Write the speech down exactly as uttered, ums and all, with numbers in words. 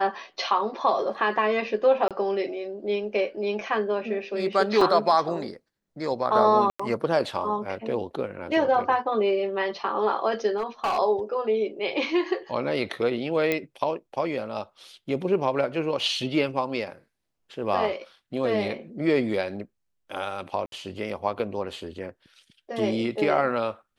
长跑的话，大约是多少公里？您您给您看作是属于一般六到八公里，六八公里、哦、也不太长。哎、okay 呃，对我个人来说，六到八公里蛮长了，我只能跑五公里以内。哦，那也可以，因为跑跑远了也不是跑不了，就是说时间方面，是吧？对，因为你越远，呃，跑时间也花更多的时间。第一，第二呢，